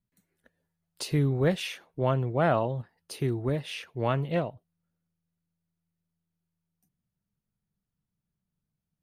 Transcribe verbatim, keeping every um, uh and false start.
To wish one well, to wish one ill.